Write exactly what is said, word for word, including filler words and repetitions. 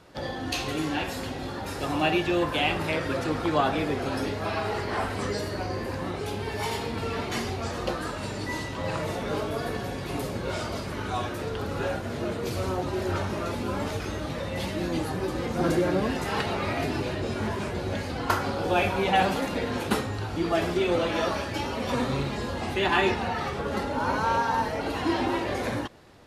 Very nice. तो हमारी जो गैंग है बच्चों की वो आगे बैठी हुई है। Right, we have the Mandi over here. Say hi.